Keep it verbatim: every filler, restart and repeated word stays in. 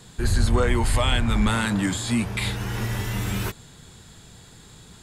This is where you'll find the man you seek.